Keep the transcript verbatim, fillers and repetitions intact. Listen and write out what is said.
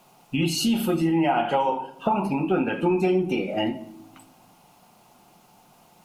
于西弗吉尼亚州亨廷顿的中间点。